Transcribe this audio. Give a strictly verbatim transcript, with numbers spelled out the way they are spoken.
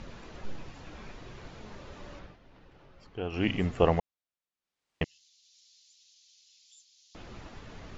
Скажи информацию.